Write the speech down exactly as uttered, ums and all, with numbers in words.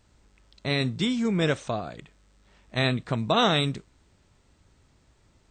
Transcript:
and dehumidified and combined